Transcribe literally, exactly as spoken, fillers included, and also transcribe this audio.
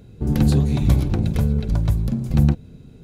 It's okay.